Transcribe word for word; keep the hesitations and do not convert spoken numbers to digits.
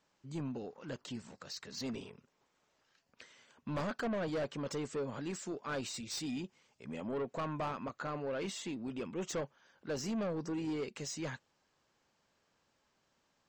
jimbo la Kivu Kaskazini. Mahakama ya Kimataifa ya Uhalifu I C C imeamuru kwamba makamu wa rais William Ruto lazima ahudhurie kesi yake